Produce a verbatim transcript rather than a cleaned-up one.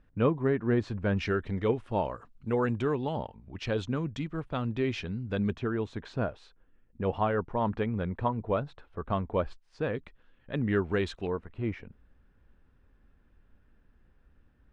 No great race adventure can go far, nor endure long, which has no deeper foundation than material success, no higher prompting than conquest for conquest's sake, and mere race glorification.